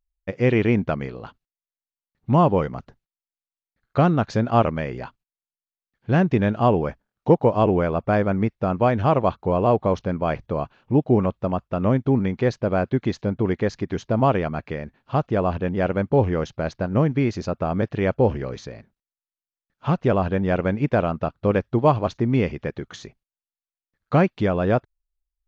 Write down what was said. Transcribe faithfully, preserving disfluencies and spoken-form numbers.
eri rintamilla. Maavoimat. Kannaksen armeija. Läntinen alue, koko alueella päivän mittaan vain harvahkoa laukausten vaihtoa, lukuun ottamatta noin tunnin kestävää tykistön tulikeskitystä Marjamäkeen, Hatjalahdenjärven pohjoispäästä noin viisisataa metriä pohjoiseen. Hatjalahdenjärven itäranta todettu vahvasti miehitetyksi. Kaikkialla jat